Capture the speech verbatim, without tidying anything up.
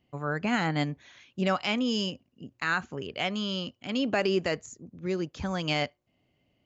over again. And, you know, any athlete, any anybody that's really killing it